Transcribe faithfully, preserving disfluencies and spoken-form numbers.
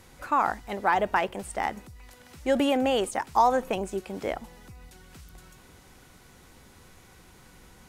car and ride a bike instead. You'll be amazed at all the things you can do.